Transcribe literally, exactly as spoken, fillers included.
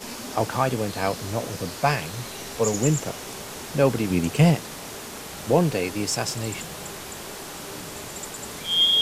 Al-Qaeda went out not with a bang, but a whimper. Nobody really cared. One day the assassination